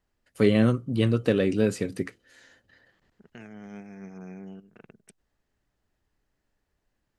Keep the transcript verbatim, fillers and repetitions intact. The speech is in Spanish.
Fue yendo- yéndote a la isla desértica. Mm,